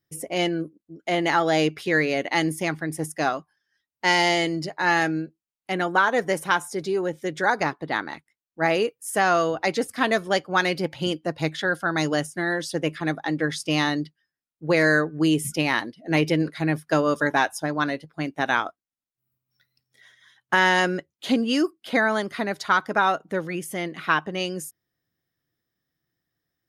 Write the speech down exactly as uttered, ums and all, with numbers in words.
in in L A, period, and San Francisco. And um, and a lot of this has to do with the drug epidemic, right? So I just kind of like wanted to paint the picture for my listeners so they kind of understand where we stand. And I didn't kind of go over that, so I wanted to point that out. Um, can you, Carolyn, kind of talk about the recent happenings?